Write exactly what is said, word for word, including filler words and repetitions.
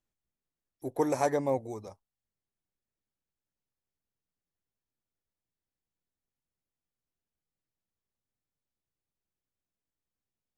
وكل حاجة موجودة.